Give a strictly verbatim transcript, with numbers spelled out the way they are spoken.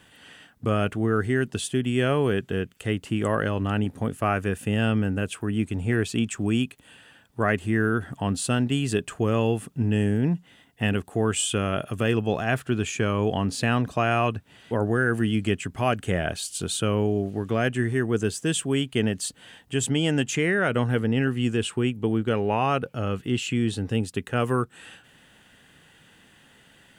But we're here at the studio at, at K T R L ninety point five F M, and that's where you can hear us each week right here on Sundays at twelve noon. And, of course, uh, available after the show on SoundCloud or wherever you get your podcasts. So we're glad you're here with us this week, and it's just me in the chair. I don't have an interview this week, but we've got a lot of issues and things to cover.